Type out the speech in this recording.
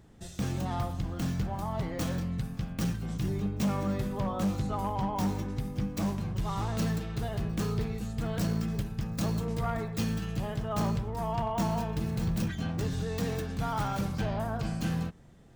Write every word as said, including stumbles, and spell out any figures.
The house was quiet, the street noise was a song of violence and policemen, of right and of wrong. This is not a test,